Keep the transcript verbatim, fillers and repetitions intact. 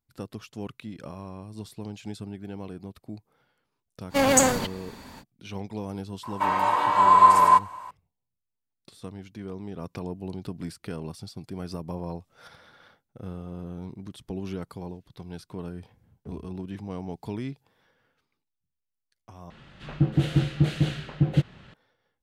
táto štvorky a zo slovenčiny som nikdy nemal jednotku, tak žonglovanie so slovom, to sa mi vždy veľmi rátalo, bolo mi to blízke a vlastne som tým aj zabával buď spolužiakov, alebo potom neskôr aj ľudí v mojom okolí. A